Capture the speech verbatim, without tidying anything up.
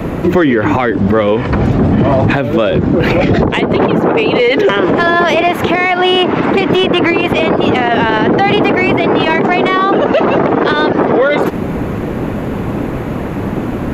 For your heart, bro. Have fun. I think he's faded. Hello, it is currently fifty degrees in, uh, uh, thirty degrees in New York right now. Um, Where's